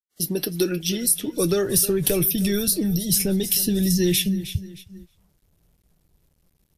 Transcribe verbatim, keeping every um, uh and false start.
methodologies to other historical figures in the Islamic civilization.